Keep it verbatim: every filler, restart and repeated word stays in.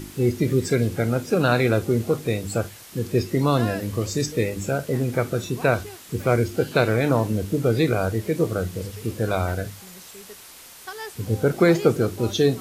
le istituzioni internazionali, la cui importanza ne testimonia l'inconsistenza e l'incapacità di far rispettare le norme più basilari che dovrebbero tutelare. Ed è per questo che ottocento